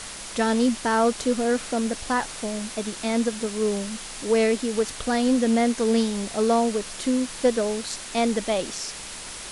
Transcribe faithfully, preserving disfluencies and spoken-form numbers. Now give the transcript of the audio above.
Johnny bowed to her from the platform at the end of the room, where he was playing the mandolin along with two fiddles and the bass.